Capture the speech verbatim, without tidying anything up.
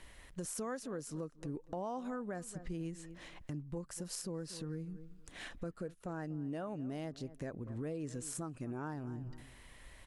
The sorceress looked through all her recipes and books of sorcery, but could find no magic that would raise a sunken island.